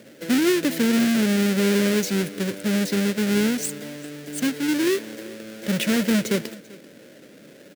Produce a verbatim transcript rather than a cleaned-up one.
Remember the feeling when you realize you've bought things you never used? Is that familiar? Then try Vinted.